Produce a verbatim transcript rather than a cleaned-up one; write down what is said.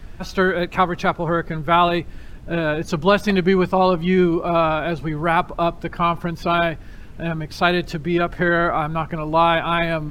Pastor at Calvary Chapel Hurricane Valley. Uh, it's a blessing to be with all of you uh, as we wrap up the conference. I am excited to be up here. I'm not going to lie. I am